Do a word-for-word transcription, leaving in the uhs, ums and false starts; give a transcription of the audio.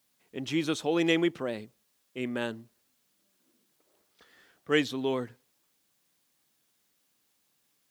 In Jesus' holy name we pray. Amen. Praise the Lord.